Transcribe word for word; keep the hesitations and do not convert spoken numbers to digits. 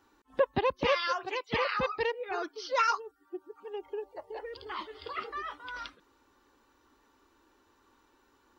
Ciao, ciao.